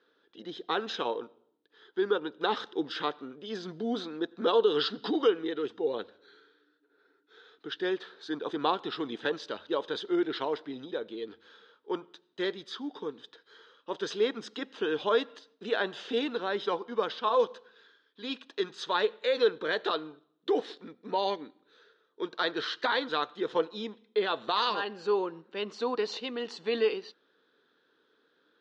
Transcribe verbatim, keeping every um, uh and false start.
die dich anschauen, will man mit Nacht umschatten, diesen Busen mit mörderischen Kugeln mir durchbohren. Bestellt sind auf dem Markte schon die Fenster, die auf das öde Schauspiel niedergehen, und der die Zukunft auf des Lebens Gipfel heut wie ein Feenreich noch überschaut, liegt in zwei engen Brettern duftend morgen. Und ein Gestein sagt dir von ihm, er war... Mein Sohn, wenn's so des Himmels Wille ist,